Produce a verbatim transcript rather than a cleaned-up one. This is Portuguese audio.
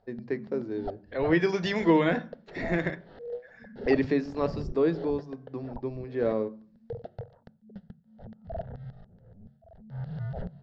Ele tem que fazer, velho. É o ídolo de um gol, né? Ele fez os nossos dois gols do, do, do Mundial.